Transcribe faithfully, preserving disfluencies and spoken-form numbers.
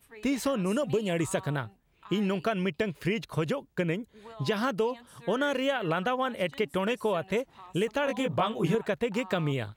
ᱛᱤᱥ ᱦᱚᱸ ᱱᱩᱱᱟᱹᱜ ᱵᱟᱹᱧ ᱟᱹᱲᱤᱥ ᱟᱠᱟᱱᱟ ᱾ ᱤᱧ ᱱᱚᱝᱠᱟᱱ ᱢᱤᱫᱴᱟᱝ ᱯᱷᱨᱤᱡᱽ ᱠᱷᱚᱡᱚᱜ ᱠᱟᱹᱱᱟᱹᱧ ᱡᱟᱦᱟᱸ ᱫᱚ ᱚᱱᱟ ᱨᱮᱭᱟᱜ ᱞᱟᱸᱫᱟᱣᱟᱱ ᱮᱴᱠᱮᱴᱚᱬᱮ ᱠᱚ ᱟᱛᱮ ᱞᱮᱛᱟᱲ ᱜᱮ ᱵᱟᱝ ᱩᱭᱦᱟᱹᱨ ᱠᱟᱛᱮ ᱜᱮ ᱠᱟᱹᱢᱤᱭᱟ ᱾